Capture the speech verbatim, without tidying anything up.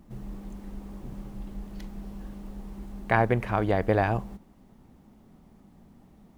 กลายเป็นข่าวใหญ่ไปแล้ว